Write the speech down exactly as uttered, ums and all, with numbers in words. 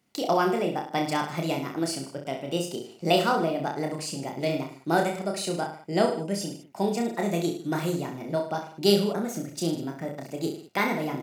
ꯀꯤ ꯑꯋꯥꯡꯗ ꯂꯩꯕ ꯄꯟꯖꯥꯕ, ꯍꯔꯤꯌꯥꯅꯥ ꯑꯃꯁꯨꯡ ꯎꯠꯇꯔ ꯄ꯭ꯔꯗꯦꯁꯀꯤ ꯂꯩꯍꯥꯎ ꯂꯩꯔꯕ ꯂꯧꯕꯨꯛꯁꯤꯡꯒ ꯂꯣꯏꯅꯅ ꯃꯗꯨꯗ ꯊꯕꯛ ꯁꯨꯕ ꯂꯧ ꯎꯕꯁꯤꯡ ꯈꯣꯡꯖꯪ ꯑꯗꯨꯗꯒꯤ ꯃꯍꯩ ꯌꯥꯝꯅ ꯂꯣꯛꯄ ꯒꯦꯍꯨ ꯑꯃꯁꯨꯡ ꯆꯦꯡꯒꯤ ꯃꯈꯜ ꯑꯗꯨꯗꯒꯤ ꯀꯥꯟꯅꯕ ꯌꯥꯝꯅ